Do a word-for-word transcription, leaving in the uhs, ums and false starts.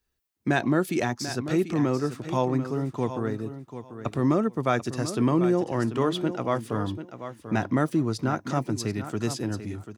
Matt Murphy acts Matt as a paid Murphy promoter for Paul Winkler Incorporated. Incorporated. A promoter provides a, a testimonial, provides a testimonial or endorsement, of, our endorsement of our firm. Matt Murphy was not Matt compensated, was not for, this compensated for this interview.